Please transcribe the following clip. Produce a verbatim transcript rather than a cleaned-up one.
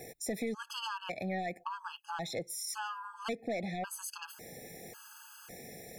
So if you're looking at it and you're like, oh my gosh, it's so liquid, how is this going to